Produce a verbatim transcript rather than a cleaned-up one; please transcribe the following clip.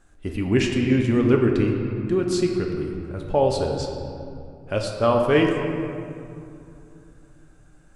If you wish to use your liberty, do it secretly, as Paul says. Hast thou faith?